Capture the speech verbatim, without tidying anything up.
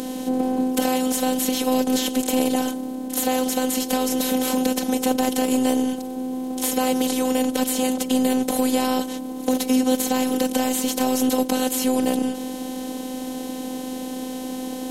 dreiundzwanzig Ordensspitäler, zweiundzwanzigtausendfünfhundert MitarbeiterInnen, zwei Millionen PatientInnen pro Jahr und über zweihundertdreißigtausend Operationen.